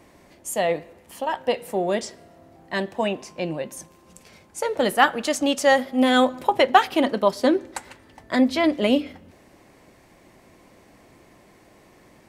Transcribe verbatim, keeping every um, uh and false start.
So flat bit forward and point inwards. Simple as that. We just need to now pop it back in at the bottom and gently